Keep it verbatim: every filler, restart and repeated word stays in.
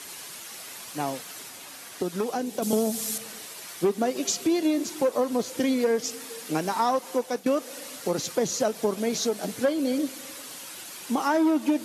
Now, tudluan ta mo, with my experience for almost three years, nga na-out ko kadyot for special formation and training, maayo gyud